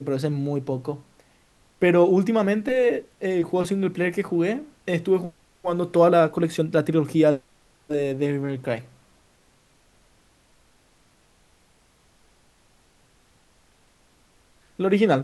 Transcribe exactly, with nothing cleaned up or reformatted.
produce muy poco. Pero últimamente, el juego single player que jugué, estuve jugando toda la colección, la trilogía de Devil May Cry. El original.